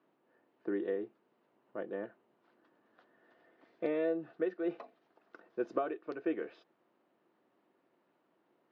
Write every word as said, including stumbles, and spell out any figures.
three A right there. And basically, that's about it for the figures.